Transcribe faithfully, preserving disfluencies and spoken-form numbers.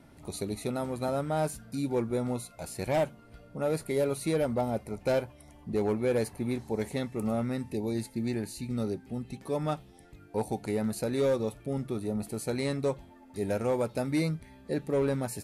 Lo seleccionamos nada más y volvemos a cerrar. Una vez que ya lo cierran, van a tratar de volver a escribir. Por ejemplo, nuevamente voy a escribir el signo de punto y coma. Ojo que ya me salió, dos puntos, ya me está saliendo, el arroba también. El problema se